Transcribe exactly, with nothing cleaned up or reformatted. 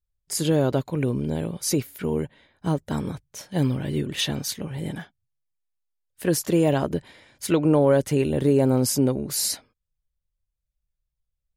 röda kolumner och siffror, allt annat än några julkänslor i henne. Frustrerad slog Nora till renens nos.